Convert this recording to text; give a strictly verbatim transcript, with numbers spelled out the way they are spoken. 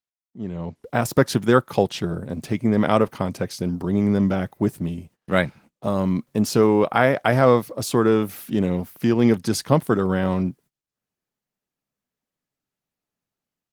you know, aspects of their culture and taking them out of context and bringing them back with me. Right. Um, and so I, I have a sort of, you know, feeling of discomfort around